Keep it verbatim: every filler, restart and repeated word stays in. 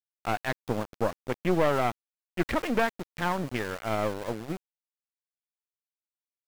uh, excellent work. But you are uh, you're coming back to town here uh, a week